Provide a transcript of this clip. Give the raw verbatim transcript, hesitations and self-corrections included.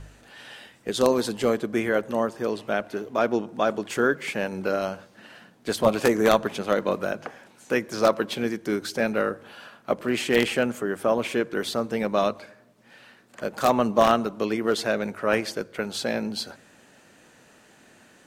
It's always a joy to be here at North Hills Baptist Bible Bible Church, and uh, just want to take the opportunity. Sorry about that. Take this opportunity to extend our appreciation for your fellowship. There's something about a common bond that believers have in Christ that transcends